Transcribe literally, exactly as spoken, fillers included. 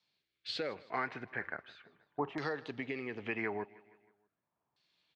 So, on to the pickups. What you heard at the beginning of the video were